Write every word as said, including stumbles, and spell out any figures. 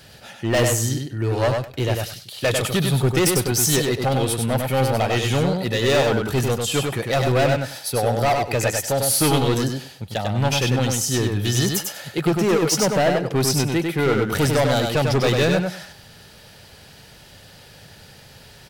l'Asie, l'Europe et l'Afrique. La Turquie, de son côté, souhaite aussi étendre son influence dans la région, et d'ailleurs, le président turc Erdogan se rendra au Kazakhstan ce vendredi, donc il y a un enchaînement ici de visites. Et côté occidental, on peut aussi noter que le président américain Joe Biden